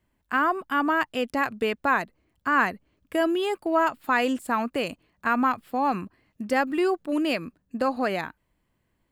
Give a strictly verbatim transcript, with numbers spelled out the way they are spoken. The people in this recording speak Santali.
ᱟᱢ ᱟᱢᱟᱜ ᱮᱴᱟᱜ ᱵᱮᱯᱟᱨ ᱟᱨ ᱠᱟᱹᱢᱤᱭᱟᱹ ᱠᱚᱣᱟᱜ ᱯᱷᱟᱭᱤᱞ ᱥᱟᱶᱛᱮ ᱟᱢᱟᱜ ᱯᱷᱚᱨᱢ ᱰᱚᱵᱽᱞᱤᱭᱩ ᱯᱩᱱ ᱮᱢ ᱫᱚᱦᱚᱭᱟ ᱾